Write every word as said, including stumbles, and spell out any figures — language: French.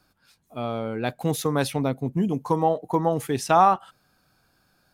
euh, la consommation d'un contenu. Donc, comment, comment on fait ça ?